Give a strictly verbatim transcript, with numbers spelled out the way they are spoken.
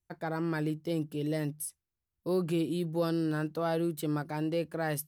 akara mmalite nke Lent, oge ibu ọnụ na ntụgharị uche maka Ndị Kraịst